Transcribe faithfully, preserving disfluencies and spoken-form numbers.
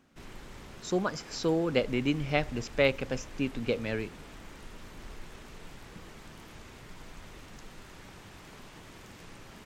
So much so that they didn't have the spare capacity to get married.